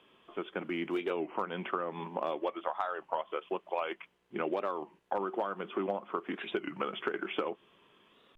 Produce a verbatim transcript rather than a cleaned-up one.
process going to be? Do we go for an interim? Uh, what does our hiring process look like? You know, what are our requirements we want for future city administrators? So